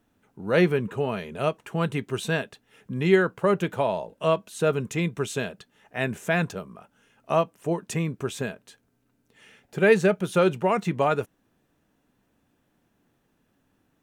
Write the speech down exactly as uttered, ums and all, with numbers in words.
Ravencoin up twenty percent, Near Protocol up seventeen percent, and Phantom up fourteen percent. Today's episode is brought to you by the